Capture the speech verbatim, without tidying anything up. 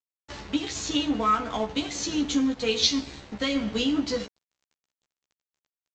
B R C A one or B R C A two mutation, they will develop